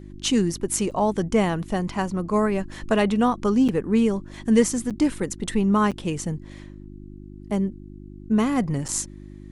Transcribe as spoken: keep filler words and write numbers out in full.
choose but see all the damned phantasmagoria, but I do not believe it real, and this is the difference between my case and... and... madness.